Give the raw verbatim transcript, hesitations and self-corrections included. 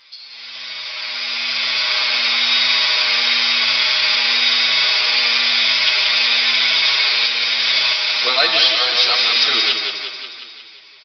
Well, I just learned something too.